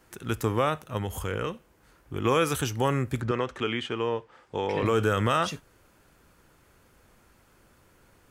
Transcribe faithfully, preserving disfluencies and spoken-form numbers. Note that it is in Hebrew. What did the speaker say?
לטובת המוכר, ולא איזה חשבון פקדונות כללי שלו, או כן. לא יודע מה. ש...